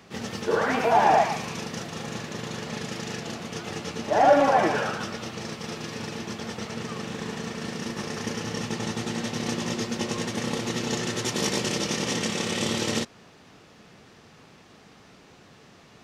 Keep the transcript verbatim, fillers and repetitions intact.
Green flag. Kevin Langer.